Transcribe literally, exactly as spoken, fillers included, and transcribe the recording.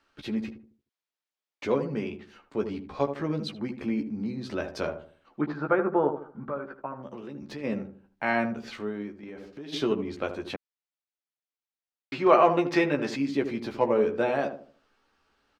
opportunity. Join me for the Podfluence Weekly newsletter, which is available both on LinkedIn and through the official newsletter channel. If you are on LinkedIn and it's easier for you to follow there,